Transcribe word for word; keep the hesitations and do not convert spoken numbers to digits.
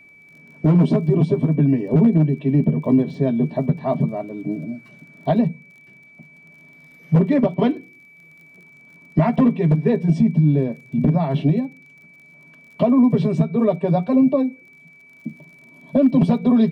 ونصدر صفر بالمية. وينو ليكيليبر كوميرسيال اللي تحب تحافظ على ال... عليه؟ بورقيبة قبل مع تركيا بالذات نسيت البضاعة شنية؟ قالوا له باش نصدروا لك كذا، قال لهم طيب انتم صدروا لي